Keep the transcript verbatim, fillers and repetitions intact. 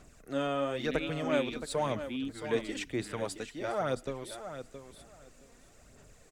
Э, я так понимаю, вот эта сама библиотечка, есть сама статья, это...